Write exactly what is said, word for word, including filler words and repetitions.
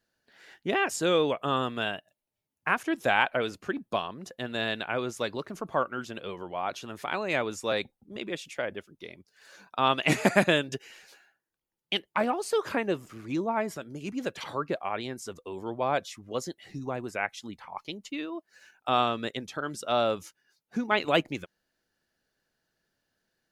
Yeah, so um uh, after that, I was pretty bummed, and then I was like looking for partners in Overwatch, and then finally I was like, maybe I should try a different game. Um and and I also kind of realized that maybe the target audience of Overwatch wasn't who I was actually talking to, um in terms of who might like me the